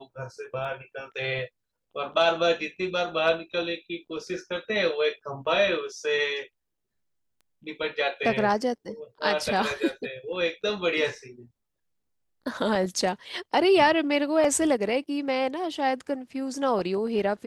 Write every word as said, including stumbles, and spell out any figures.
घर से बाहर निकलते हैं और बार बार जितनी बार बाहर निकलने की कोशिश करते हैं वो एक खंभा है उससे निपट जाते हैं, टकरा जाते हैं। हाँ अच्छा टकरा जाते हैं, वो एकदम बढ़िया सीन अच्छा, अरे यार मेरे को ऐसे लग रहा है कि मैं ना शायद कंफ्यूज ना हो रही हूँ हेरा